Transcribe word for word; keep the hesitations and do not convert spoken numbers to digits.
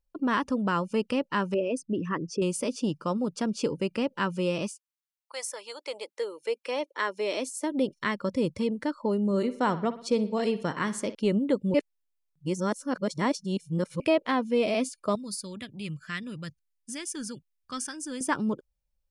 Mã thông báo vê kép a vê ét bị hạn chế sẽ chỉ có một trăm triệu vê kép a vê ét. Quyền sở hữu tiền điện tử vê kép a vê ét xác định ai có thể thêm các khối mới vào blockchain Way và ai sẽ kiếm được một vê kép a vê ét có một số đặc điểm khá nổi bật, dễ sử dụng, có sẵn dưới dạng một